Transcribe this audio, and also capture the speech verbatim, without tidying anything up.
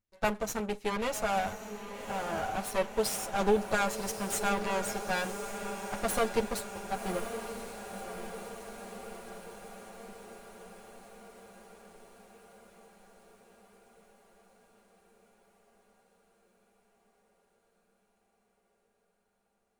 tantas ambiciones a, a, a ser pues adultas, responsables y tal. Ha pasado el tiempo súper rápido.